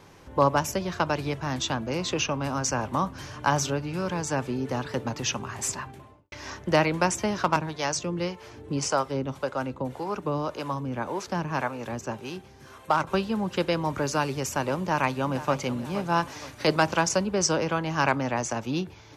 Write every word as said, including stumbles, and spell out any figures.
با بسته خبری پنجشنبه ششم آذر ماه از رادیو رضوی در خدمت شما هستم. در این بسته خبرهای از جمله میثاق نخبگان کنکور با امام رؤوف در حرم رضوی، برپایی موکب امام رضا علیه السلام در ایام فاطمیه و خدمت رسانی به زائران حرم رضوی،